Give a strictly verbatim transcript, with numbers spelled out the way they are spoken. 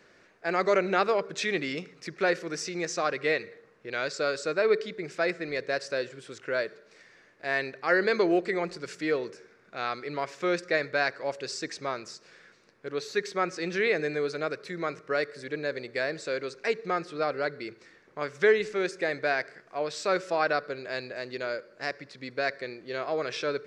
And I got another opportunity to play for the senior side again, you know. So, so they were keeping faith in me at that stage, which was great. And I remember walking onto the field um, in my first game back after six months. It was six months injury, and then there was another two-month break because we didn't have any games. So it was eight months without rugby. My very first game back, I was so fired up and, and, and you know, happy to be back. And, you know, I want to show the